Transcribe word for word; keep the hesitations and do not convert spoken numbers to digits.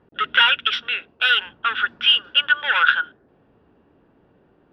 De tijd is nu één over tien in de morgen.